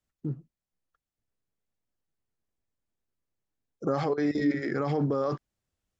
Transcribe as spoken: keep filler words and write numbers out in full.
راحوا ايه؟ راحوا بقى